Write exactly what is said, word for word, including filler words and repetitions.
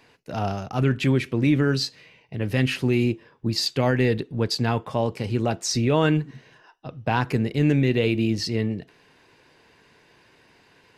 uh, other Jewish believers. And eventually we started what's now called Kehilat Zion uh, back in the, in the mid eighties in